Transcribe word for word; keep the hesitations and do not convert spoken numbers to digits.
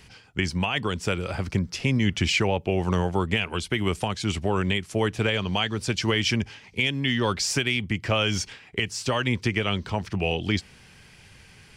these migrants that have continued to show up over and over again. We're speaking with Fox News reporter Nate Foy today on the migrant situation in New York City because it's starting to get uncomfortable, at least